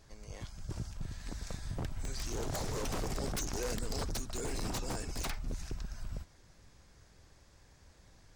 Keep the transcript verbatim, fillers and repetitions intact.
in here. There's the old quill. I won't do that. I won't do dirty inside.